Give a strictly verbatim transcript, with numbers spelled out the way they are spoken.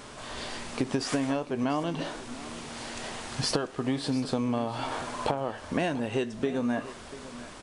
get this thing up and mounted and start producing some uh, power. Man, the head's big on that.